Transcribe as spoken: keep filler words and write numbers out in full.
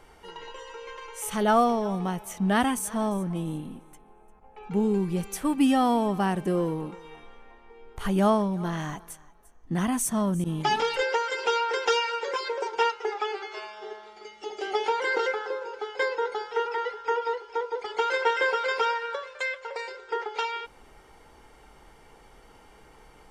سلامت نرسانید، بوی تو بیاورد و پیامت نرسانید.